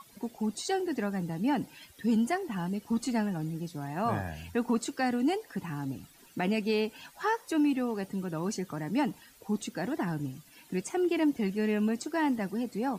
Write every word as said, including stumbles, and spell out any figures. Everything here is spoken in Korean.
고추장도 들어간다면 된장 다음에 고추장을 넣는 게 좋아요. 네. 그리고 고춧가루는 그 다음에. 만약에 화학조미료 같은 거 넣으실 거라면 고춧가루 다음에. 그리고 참기름, 들기름을 추가한다고 해도요.